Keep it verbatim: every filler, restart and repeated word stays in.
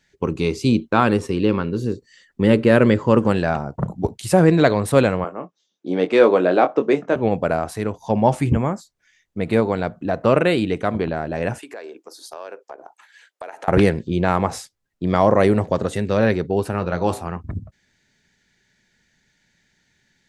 porque sí, estaba en ese dilema, entonces me voy a quedar mejor con la, quizás vende la consola nomás, ¿no? Y me quedo con la laptop esta como para hacer home office nomás, me quedo con la, la torre y le cambio la, la gráfica y el procesador para, para estar bien y nada más. Y me ahorro ahí unos cuatrocientos dólares que puedo usar en otra cosa, ¿o no?